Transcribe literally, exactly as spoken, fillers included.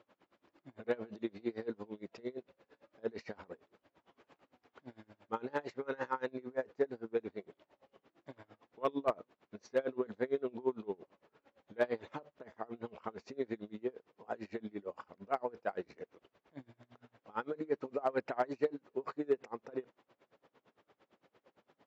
رفد لي فيه ألف ومئتين لشهرين. معناها إيش معناها عني مئة ألف بألفين. والله نسأله ألفين نقول له لا ينحط عنهم خمسين في المية وعجل لي الآخر ضاع وتعجل. وعملية ضاع وتعجل أخذت عن طريق